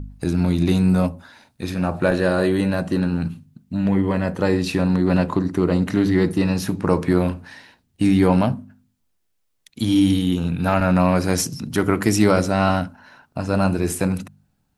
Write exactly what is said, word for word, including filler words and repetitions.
es muy lindo, es una playa divina, tienen muy buena tradición, muy buena cultura, inclusive tienen su propio idioma. Y no, no, no, o sea, es- yo creo que si vas a, a San Andrés, ten-